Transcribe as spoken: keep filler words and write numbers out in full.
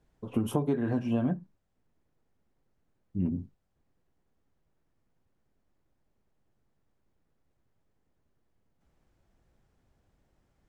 좀 소개를 해주자면, 음,